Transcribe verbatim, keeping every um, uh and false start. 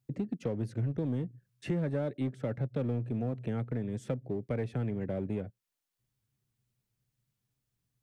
थी कि चौबीस घंटों में छह हजार एक सौ अठहत्तर लोगों की मौत के आंकड़े ने सबको परेशानी में डाल दिया।